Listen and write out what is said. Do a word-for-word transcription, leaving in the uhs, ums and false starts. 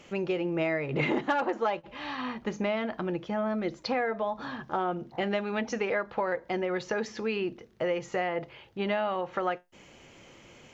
even getting married. I was like, this man, I'm going to kill him. It's terrible. Um, and then we went to the airport, and they were so sweet. They said, you know, for like